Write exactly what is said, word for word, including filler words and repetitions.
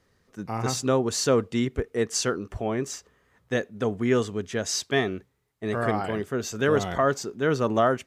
The, uh-huh. the snow was so deep at certain points that the wheels would just spin and it right. couldn't go any further. So there was right. parts, there was a large